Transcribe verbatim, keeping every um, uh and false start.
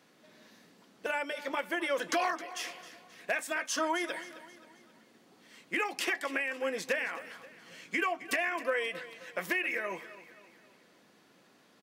that I'm making my videos are garbage. That's not true either. You don't kick a man when he's down. You don't downgrade a video